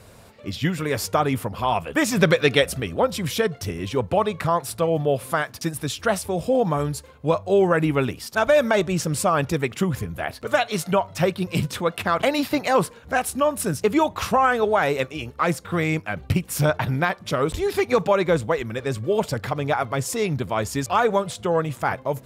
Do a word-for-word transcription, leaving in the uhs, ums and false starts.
It's usually a study from Harvard. This is the bit that gets me. Once you've shed tears, your body can't store more fat since the stressful hormones were already released. Now, there may be some scientific truth in that, but that is not taking into account anything else. That's nonsense. If you're crying away and eating ice cream and pizza and nachos, do you think your body goes, wait a minute, there's water coming out of my seeing devices, I won't store any fat? Of